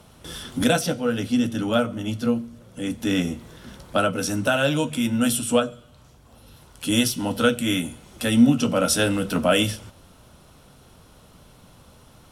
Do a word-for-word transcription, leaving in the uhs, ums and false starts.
Gracias por elegir este lugar, ministro, este, para presentar algo que no es usual, que es mostrar que, que hay mucho para hacer en nuestro país.